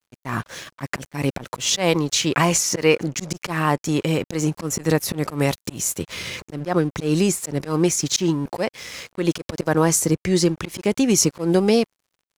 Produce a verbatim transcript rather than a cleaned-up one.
a calcare i palcoscenici, a essere giudicati e presi in considerazione come artisti. Ne abbiamo in playlist, ne abbiamo messi cinque, quelli che potevano essere più esemplificativi secondo me